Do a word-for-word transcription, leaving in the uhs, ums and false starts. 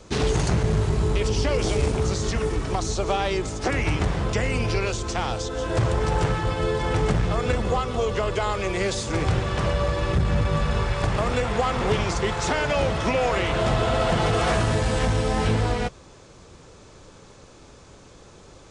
If chosen, the student must survive three dangerous tasks. Only one will go down in history. Only one wins eternal glory.